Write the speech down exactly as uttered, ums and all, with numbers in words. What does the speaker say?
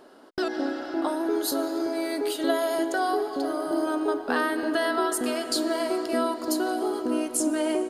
Omzum yükle doldu ama bende vazgeçmek yoktu, bitmek.